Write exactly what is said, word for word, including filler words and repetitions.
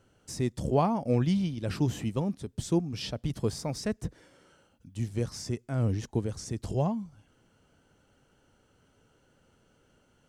C'est trois, on lit la chose suivante, Psaume chapitre cent sept, du verset un jusqu'au verset trois.